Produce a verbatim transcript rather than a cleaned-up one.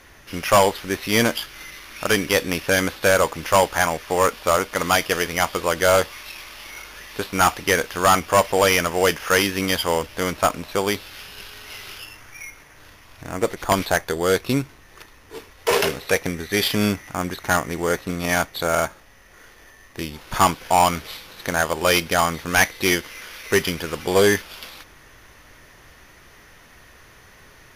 controls for this unit. I didn't get any thermostat or control panel for it, so I'm just going to make everything up as I go. Just enough to get it to run properly and avoid freezing it or doing something silly. Now I've got the contactor working in the second position. I'm just currently working out uh, the pump on. It's going to have a lead going from active, bridging to the blue.